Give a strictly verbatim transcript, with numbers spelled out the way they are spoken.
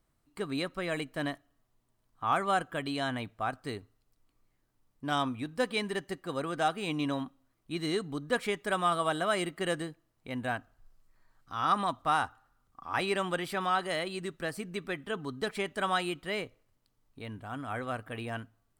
வியப்பை அளித்தன. ஆழ்வார்க்கடியானை பார்த்து, நாம் யுத்த கேந்திரத்துக்கு வருவதாக எண்ணினோம். இது புத்த க்ஷேத்திரமாகவல்லவா இருக்கிறது என்றான். ஆமப்பா, ஆயிரம் வருஷமாக இது பிரசித்தி பெற்ற புத்த க்ஷேத்திரமாயிற்றே என்றான் ஆழ்வார்க்கடியான்.